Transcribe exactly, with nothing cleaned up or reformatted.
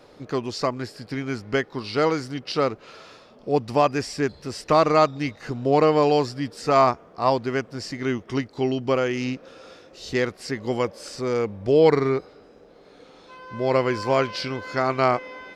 Od osamnaest i trinaest Beko Železničar, od dvadeset Star Radnik, Morava Loznica, a od devetnaest igraju Klik Kolubara i Hercegovac Bor, Morava iz Vladičinog Hana,